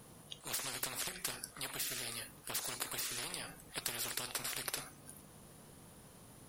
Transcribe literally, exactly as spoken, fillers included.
В основе конфликта не поселение, поскольку поселение – это результат конфликта.